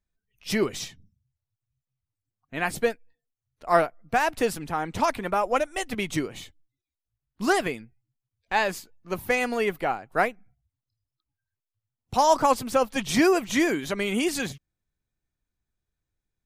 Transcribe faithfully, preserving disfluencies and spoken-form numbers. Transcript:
Jewish. And I spent our baptism time talking about what it meant to be Jewish. Living as the family of God, right? Paul calls himself the Jew of Jews. I mean, he's as